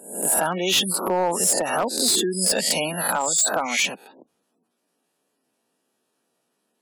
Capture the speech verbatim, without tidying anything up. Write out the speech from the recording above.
The Foundation's goal is to help the students attain a college scholarship.